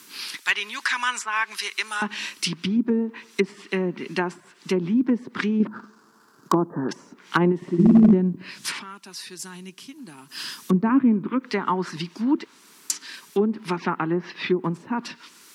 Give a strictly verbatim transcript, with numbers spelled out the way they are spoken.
Bei den Newcomern sagen wir immer, die Bibel ist äh, das, der Liebesbrief Gottes, eines liebenden Vaters für seine Kinder. Und darin drückt er aus, wie gut er ist und was er alles für uns hat.